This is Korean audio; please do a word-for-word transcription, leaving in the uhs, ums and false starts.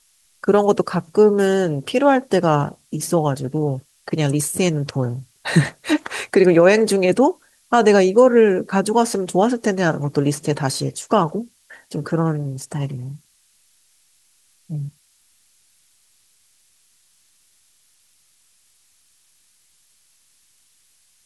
그런 것도 가끔은 필요할 때가 있어가지고 그냥 리스트에는 둬요. 그리고 여행 중에도 아, 내가 이거를 가져갔으면 좋았을 텐데 하는 것도 리스트에 다시 추가하고 좀 그런 스타일이에요. 음.